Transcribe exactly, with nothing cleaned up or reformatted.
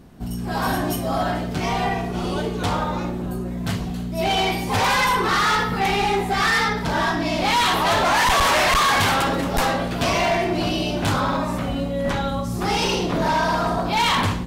Come, Lord, carry me home. Then tell my friends I'm coming home. Come, Lord, carry me home. Swing low. Yeah.